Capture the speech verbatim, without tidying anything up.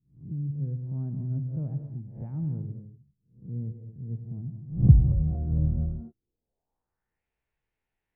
into this one, and let's go actually downward with this one.